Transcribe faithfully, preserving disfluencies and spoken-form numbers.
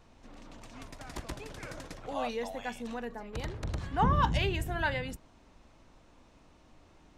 Uy, este casi muere también. ¡No! ¡Ey! Esto no lo había visto.